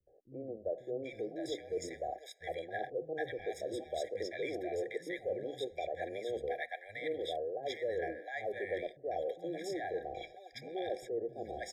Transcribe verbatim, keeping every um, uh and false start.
Inundación y seguros de vida. Además, hay conoces especialistas en seguros y permisos para camioneros, General Light, auto comercial y mucho más. No esperes a más.